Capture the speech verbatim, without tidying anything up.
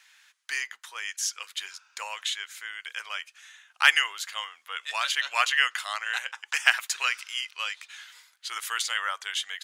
big plates of just dog shit food, and like I knew it was coming, but watching watching O'Connor have to like eat like. So the first night we're out there, she makes